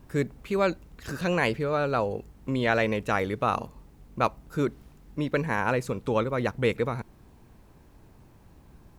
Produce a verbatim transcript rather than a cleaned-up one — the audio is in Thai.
คือพี่ว่าคือข้างในพี่ว่าเรามีอะไรในใจหรือเปล่าแบบคือมีปัญหาอะไรส่วนตัวหรือเปล่าอยากเบรกหรือเปล่า